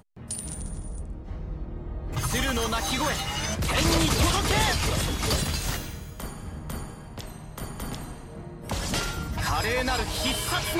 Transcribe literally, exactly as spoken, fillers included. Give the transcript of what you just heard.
鶴の鳴き声天に届け。華麗なる必殺の